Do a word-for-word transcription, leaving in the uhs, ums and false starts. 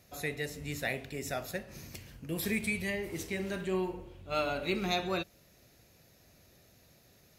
से जैसे जी साइड के हिसाब से। दूसरी चीज़ है इसके अंदर जो रिम है वो